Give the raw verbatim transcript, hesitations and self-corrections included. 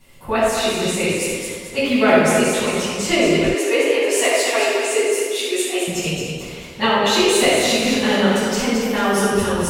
Question six. Nikki Rose is twenty-two, but is busy for sex training since she was eighteen. Now, she says she can earn up to ten thousand pounds